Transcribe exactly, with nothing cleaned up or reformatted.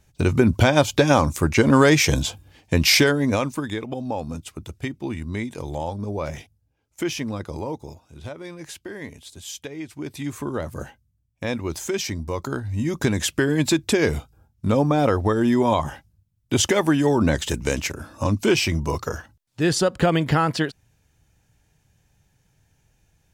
that have been passed down for generations and sharing unforgettable moments with the people you meet along the way. Fishing like a local is having an experience that stays with you forever. And with Fishing Booker, you can experience it too, no matter where you are. Discover your next adventure on Fishing Booker. This upcoming concert